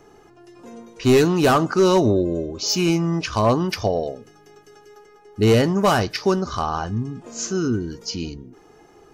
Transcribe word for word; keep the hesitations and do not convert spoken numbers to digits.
平阳歌舞新承宠，帘外春寒赐锦。